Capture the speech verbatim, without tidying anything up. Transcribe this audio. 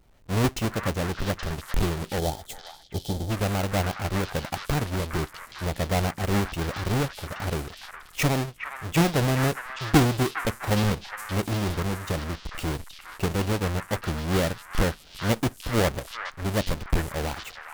Nitie kaka jalup jatend piny owacho e kind higa mar gana ariyo kod apar gi adek nyaka gana ariyo piero ariyo kod ariyo. Chon jogo mane bedo e komno ne iluongo ni jalup ker, kendo jogo ne ok yier to ne ipuodho gi jatend piny owacho.